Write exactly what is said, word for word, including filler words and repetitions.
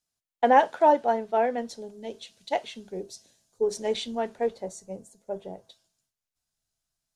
An outcry by environmental and nature protection groups caused nationwide protests against the project.